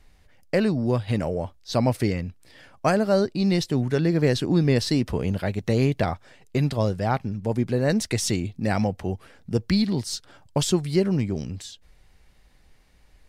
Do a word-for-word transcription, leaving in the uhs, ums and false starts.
alle uger hen over sommerferien. Og allerede i næste uge, der ligger vi altså ud med at se på en række dage, der ændrede verden, hvor vi blandt andet skal se nærmere på The Beatles og Sovjetunionens